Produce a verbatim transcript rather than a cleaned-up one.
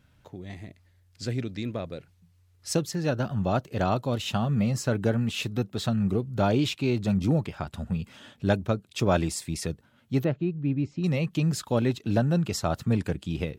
हुए हैं। ज़हीरुद्दीन बाबर। सबसे ज़्यादा अमवात इराक और शाम में सरगर्म शिद्दत पसंद ग्रुप दाइश के जंगजुओं के हाथों हुई, लगभग चवालीस फीसद। ये तहकीक बीबीसी ने किंग्स कॉलेज लंदन के साथ मिलकर की है।